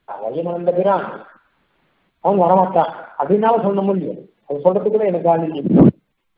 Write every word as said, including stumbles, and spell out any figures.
வயமனந்த பிரான் அவன் வரமாட்டான் அப்படின்னாலும் சொல்ல முடியும். அது சொல்றதுக்கு கூட எனக்கு ஆள் இல்லை.